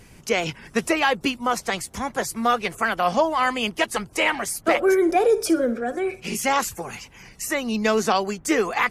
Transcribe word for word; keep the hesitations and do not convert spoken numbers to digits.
Day, the day I beat Mustang's pompous mug in front of the whole army and get some damn respect. But we're indebted to him, brother. He's asked for it, saying he knows all we do.